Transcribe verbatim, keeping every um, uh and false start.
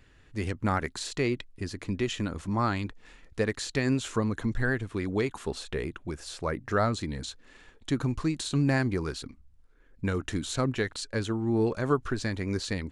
The hypnotic state is a condition of mind that extends from a comparatively wakeful state with slight drowsiness to complete somnambulism, no two subjects as a rule ever presenting the same